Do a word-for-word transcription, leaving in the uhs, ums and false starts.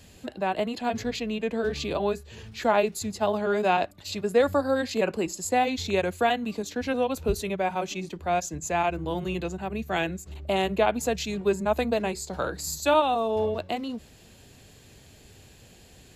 that anytime Trisha needed her, she always tried to tell her that she was there for her, she had a place to stay, she had a friend, because Trisha's always posting about how she's depressed and sad and lonely and doesn't have any friends, and Gabby said she was nothing but nice to her. So, anyway,